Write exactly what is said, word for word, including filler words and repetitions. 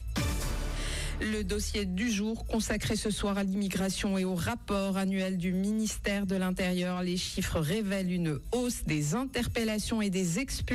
Le dossier du jour consacré ce soir à l'immigration et au rapport annuel du ministère de l'Intérieur. Les chiffres révèlent une hausse des interpellations et des expulsions